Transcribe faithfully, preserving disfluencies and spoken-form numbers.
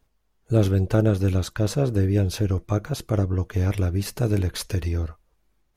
Las ventanas de las casas debían ser opacas para bloquear la vista del exterior.